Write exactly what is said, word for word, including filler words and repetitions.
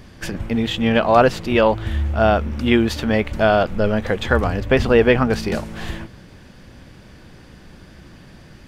in each unit, a lot of steel uh, used to make uh, the Minicart turbine. It's basically a big hunk of steel.